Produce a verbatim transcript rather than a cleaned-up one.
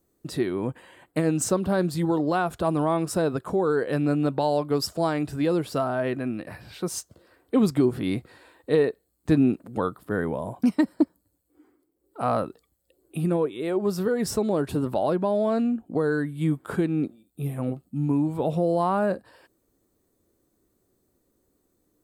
to, and sometimes you were left on the wrong side of the court, and then the ball goes flying to the other side, and it's just, it was goofy. It didn't work very well. uh, you know, it was very similar to the volleyball one, where you couldn't, you know, move a whole lot.